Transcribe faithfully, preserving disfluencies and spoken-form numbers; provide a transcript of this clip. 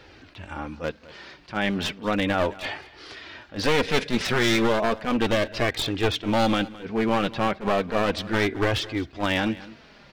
um, but time's running out. Isaiah fifty-three, well, I'll come to that text in just a moment, but we want to talk about God's great rescue plan.